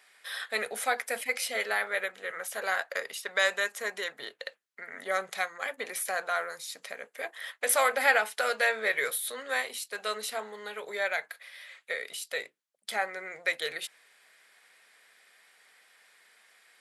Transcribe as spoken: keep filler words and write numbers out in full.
Hani, ufak tefek şeyler verebilir. Mesela, eee, işte, B D T diye bir, ımm, yöntem var, bilişsel davranışçı terapi. Mesela orada her hafta ödev veriyorsun ve, işte, danışan bunlara uyarak, eee, işte, kendini de geliş